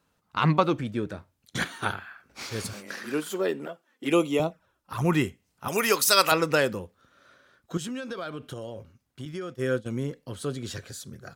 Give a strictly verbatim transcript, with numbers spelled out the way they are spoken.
안 봐도 비디오다. 세상에 이럴 수가 있나? 일억이야? 아무리 아무리 역사가 다르다 해도 구십 년대 말부터 비디오 대여점이 없어지기 시작했습니다.